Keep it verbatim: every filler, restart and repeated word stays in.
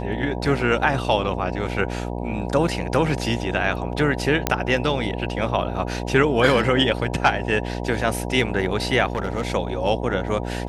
就是爱好的话，就是嗯，都挺都是积极的爱好嘛。就是其实打电动也是挺好的哈。其实我有时候也会打一些，就像 Steam 的游戏啊，或者说手游，或者说